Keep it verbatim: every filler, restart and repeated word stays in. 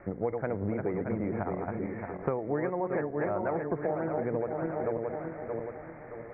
What kind of leeway do you have? So we're going to look at uh, network performance. We're going to look at